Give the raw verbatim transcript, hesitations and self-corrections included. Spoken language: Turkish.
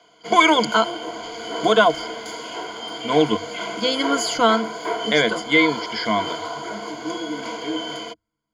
Buyurun. A Model. Ne oldu? Yayınımız şu an uçtu. Evet, yayın uçtu şu anda.